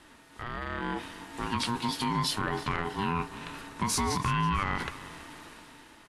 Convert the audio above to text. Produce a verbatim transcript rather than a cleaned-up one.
Uh, I guess we'll just do this right there. Here. This is a, uh,